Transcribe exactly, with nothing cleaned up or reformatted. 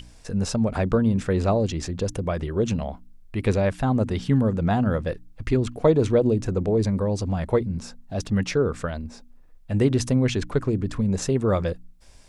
in the somewhat Hibernian phraseology suggested by the original, because I have found that the humor of the manner of it appeals quite as readily to the boys and girls of my acquaintance as to maturer friends, and they distinguish as quickly between the savor of it